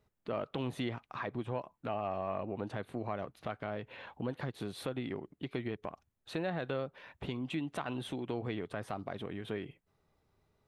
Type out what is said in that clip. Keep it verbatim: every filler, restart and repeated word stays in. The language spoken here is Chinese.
的东西还不错，呃，我们才孵化了大概我们开始设立有一个月吧，现在它的平均战术都会有在三百左右，所以